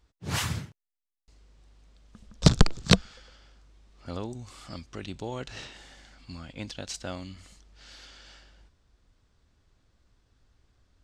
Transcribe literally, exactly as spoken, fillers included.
Hello, I'm pretty bored. My internet's down.